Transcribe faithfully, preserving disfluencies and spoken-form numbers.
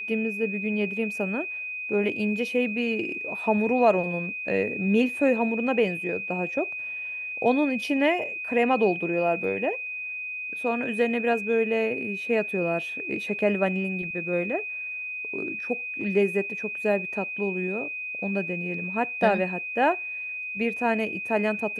gittiğimizde bir gün yedireyim sana. Böyle ince şey bir hamuru var onun. E, milföy hamuruna benziyor daha çok. Onun içine krema dolduruyorlar böyle. Sonra üzerine biraz böyle şey atıyorlar. e, Şekerli vanilin gibi böyle. E, Çok lezzetli, çok güzel bir tatlı oluyor. Onu da deneyelim. Hatta Evet. ve hatta bir tane İtalyan tatlı